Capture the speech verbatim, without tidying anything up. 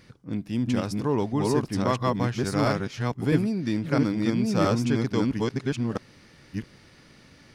În timp ce astrologul se plimba ca pașerare și venind din când în când să ascultă câte o privă de cășnura.